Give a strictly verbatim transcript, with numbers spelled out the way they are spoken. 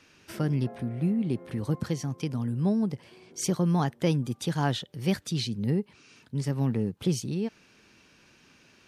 Les plus lus, les plus représentés dans le monde, ces romans atteignent des tirages vertigineux. Nous avons le plaisir